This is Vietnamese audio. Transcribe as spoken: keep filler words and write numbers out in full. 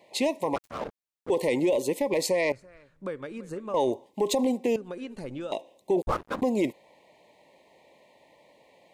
trước và mặt sau của thẻ nhựa giấy phép lái xe, bảy máy in giấy màu, một trăm lẻ bốn máy in thẻ nhựa cùng khoảng năm mươi nghìn